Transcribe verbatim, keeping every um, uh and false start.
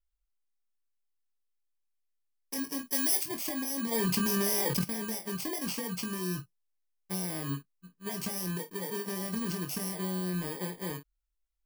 And, and, and that's what so mind-blowing to me now, to find out, and somebody said to me, um, one time, that, uh, I think it was in a chat room, or, or, or